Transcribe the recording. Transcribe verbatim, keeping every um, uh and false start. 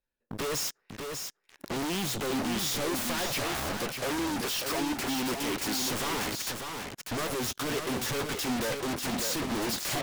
This, this leaves babies so fragile that only the strong communicators survive. Mothers good at interpreting their infant signals